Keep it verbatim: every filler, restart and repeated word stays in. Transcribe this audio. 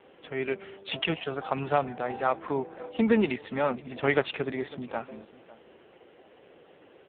저희를 지켜주셔서 감사합니다. 이제 앞으로 힘든 일 있으면 이제 저희가 지켜드리겠습니다.